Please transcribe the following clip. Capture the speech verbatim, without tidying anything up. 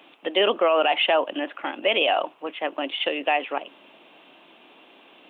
the doodle girl that I show in this current video, which I'm going to show you guys right